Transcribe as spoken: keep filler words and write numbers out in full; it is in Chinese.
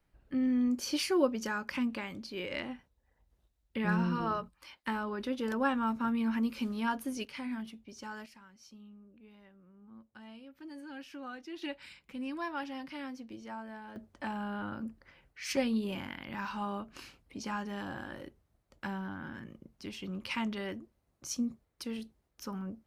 嗯，其实我比较看感觉，然后，嗯呃，我就觉得外貌方面的话，你肯定要自己看上去比较的赏心悦目。哎，也不能这么说，就是肯定外貌上看上去比较的呃顺眼，然后比较的嗯、呃就是你看着心就是总